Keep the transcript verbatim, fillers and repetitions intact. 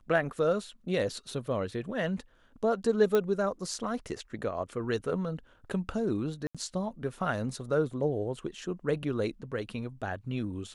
Blank verse, yes, so far as it went, but delivered without the slightest regard for rhythm and composed in stark defiance of those laws which should regulate the breaking of bad news.